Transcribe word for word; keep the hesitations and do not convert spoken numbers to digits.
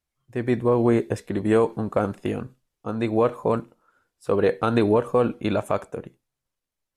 David Bowie escribió un canción, "Andy Warhol", sobre Andy Warhol y la Factory.